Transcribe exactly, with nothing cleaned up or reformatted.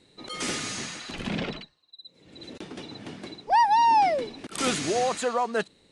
Woohoo! There's water on the